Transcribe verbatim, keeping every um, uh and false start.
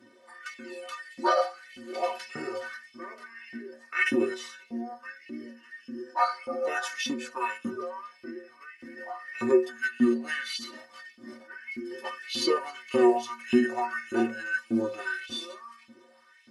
Anyways, thanks for subscribing. I hope to give you at least seven thousand eight hundred eighty-eight more days.